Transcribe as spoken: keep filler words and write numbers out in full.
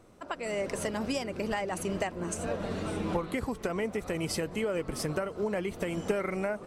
Que, que se nos viene, que es la de las internas. ¿Por qué justamente esta iniciativa de presentar una lista interna